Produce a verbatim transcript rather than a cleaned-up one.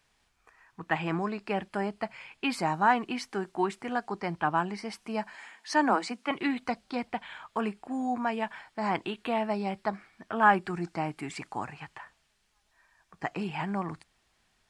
Mutta Hemuli kertoi, että isä vain istui kuistilla kuten tavallisesti ja sanoi sitten yhtäkkiä, että oli kuuma ja vähän ikävä ja että laituri täytyisi korjata. Mutta ei hän ollut